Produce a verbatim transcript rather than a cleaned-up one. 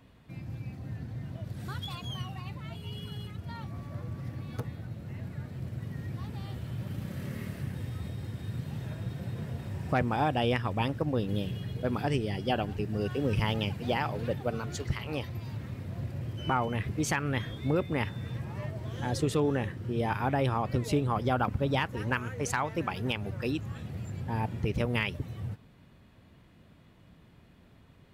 Khoai mỡ ở đây họ bán có mười ngàn, khoai mỡ thì à, dao động từ mười tới mười hai ngàn, cái giá ổn định quanh năm suốt tháng nha. Bầu nè, bí xanh nè, mướp nè, à, su su nè, thì à, ở đây họ thường xuyên họ dao động cái giá từ năm tới sáu tới bảy ngàn một ký, à, tùy theo ngày.